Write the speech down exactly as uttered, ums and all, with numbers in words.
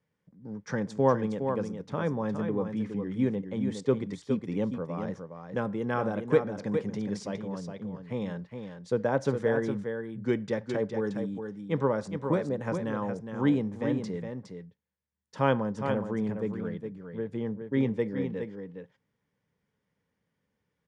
transforming, transforming it because of the timelines into a beefier unit, and you still get to keep the improvise. Now, the now that equipment's going to continue to cycle on in your hand. So that's a very very good deck type where the improvised equipment has now reinvented timelines and kind of reinvigorated, reinvigorated it.